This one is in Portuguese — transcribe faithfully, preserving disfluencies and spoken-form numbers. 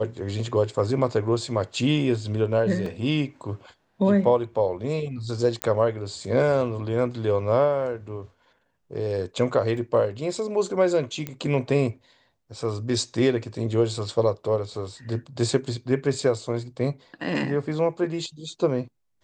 a gente gosta de fazer, Mato Grosso e Matias, Milionários é Rico, de Oi. Paulo e Paulino, Zezé de Camargo e Luciano, Leandro e Leonardo, é, Tião Carreiro e Pardinho, essas músicas mais antigas que não tem essas besteiras que tem de hoje, essas falatórias, essas de- dece- depreciações que tem. E daí É. eu fiz uma playlist disso também.